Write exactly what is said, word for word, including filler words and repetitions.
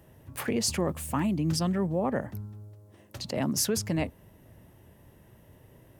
prehistoric findings underwater. Today on the Swiss Connect,